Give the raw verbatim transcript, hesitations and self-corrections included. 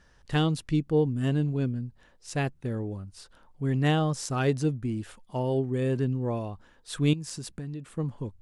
Townspeople, men and women, sat there once, where now sides of beef, all red and raw, swing suspended from hook,